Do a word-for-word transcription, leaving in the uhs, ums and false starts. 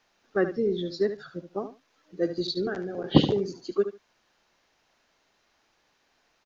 Padiri Joseph Répand Ndagijimana washinze ikigo